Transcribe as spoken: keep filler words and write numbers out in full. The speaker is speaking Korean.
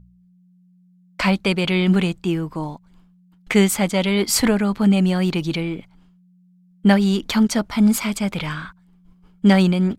갈대배를 물에 띄우고 그 사자를 수로로 보내며 이르기를 너희 경첩한 사자들아 너희는